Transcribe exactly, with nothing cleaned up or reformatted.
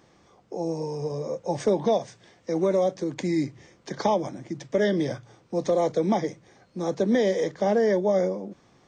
o, o Phil Goff, e wero atu ki te kawana, ki te premia, mo tā rātou mahi. Nā te me e kare e wai